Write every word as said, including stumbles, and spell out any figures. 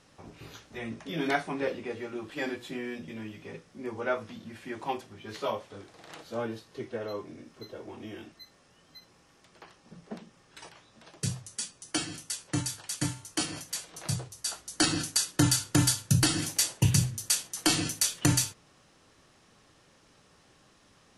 then, you know, and that's from that you get your little piano tune, you know, you get, you know, whatever beat you feel comfortable with yourself. So, so I'll just take that out and put that one in.